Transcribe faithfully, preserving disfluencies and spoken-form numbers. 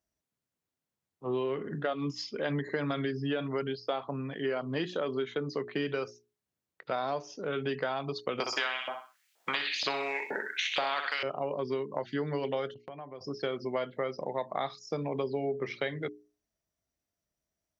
Also, ganz entkriminalisieren würde ich Sachen eher nicht. Also, ich finde es okay, dass Gras, äh, legal ist, weil das ja nicht so starke au also, auf jüngere Leute schon, aber es ist ja, soweit ich weiß, auch ab achtzehn oder so beschränkt.